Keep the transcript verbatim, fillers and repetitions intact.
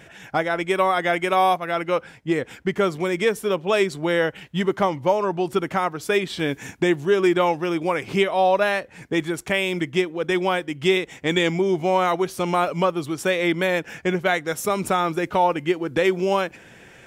I got to get on. I got to get off. I got to go. Yeah, because when it gets to the place where you become vulnerable to the conversation, they really don't really want to hear all that. They just came to get what they wanted to get and then move on. I wish some mothers would say amen. And the fact that sometimes they call to get what they want.